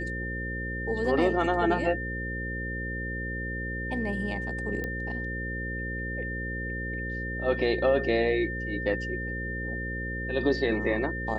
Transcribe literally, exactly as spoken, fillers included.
वो छोड़ो खाना खाना फिर। नहीं ऐसा थोड़ी होता है। ओके ओके ठीक है ठीक है ठीक है चलो कुछ खेलते हैं ना।